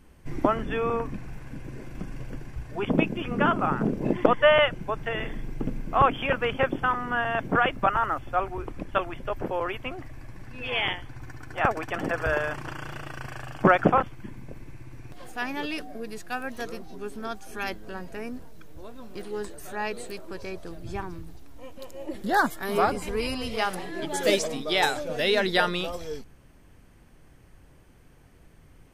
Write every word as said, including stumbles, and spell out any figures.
Bonjour. We speak Lingala. Pote, pote. Oh, here they have some uh, fried bananas. Shall we, shall we stop for eating? Yeah. Yeah, we can have a breakfast. Finally, we discovered that it was not fried plantain. It was fried sweet potato. Yum. Yeah, and it is really yummy. It's tasty, yeah. They are yummy.